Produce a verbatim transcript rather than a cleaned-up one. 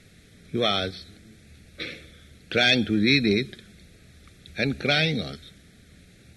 He was trying to read it and crying also.